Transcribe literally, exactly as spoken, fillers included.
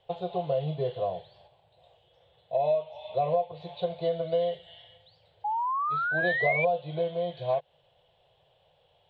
से तो मैं ही देख रहा हूँ। और गढ़वा प्रशिक्षण केंद्र ने इस पूरे गढ़वा जिले में झाड़